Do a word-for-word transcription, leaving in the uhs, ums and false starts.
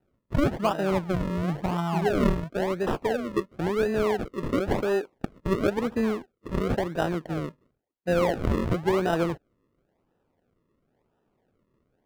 So the scale is linear, so everything is organic. So again,